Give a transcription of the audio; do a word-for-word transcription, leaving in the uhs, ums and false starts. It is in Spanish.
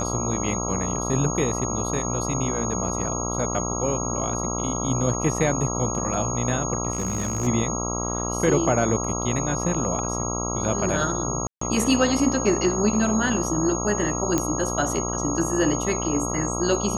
paso muy bien con ellos. Es lo que decir, no se, no se inhiben demasiado. O sea, tampoco lo hacen. Y, y no es que sean descontrolados ni nada, porque se miden muy bien. Pero sí, para lo que quieren hacer, lo hacen. O sea, para... No. Y es que igual yo siento que es muy normal, o sea, uno puede tener como distintas facetas. Entonces el hecho de que estés loquísimo